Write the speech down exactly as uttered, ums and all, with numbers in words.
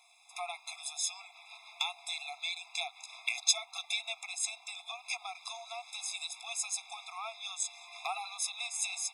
Para Cruz Azul, ante el América, el Chaco tiene presente el gol que marcó un antes y después hace cuatro años para los celestes.